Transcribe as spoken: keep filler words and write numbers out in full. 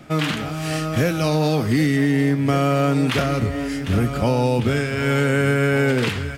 الهی من در رکاب